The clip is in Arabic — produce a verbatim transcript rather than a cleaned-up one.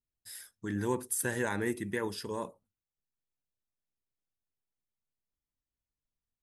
واللي هو بتسهل عملية البيع والشراء.